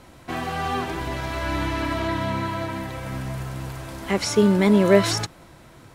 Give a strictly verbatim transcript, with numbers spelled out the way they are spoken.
I've seen many rifts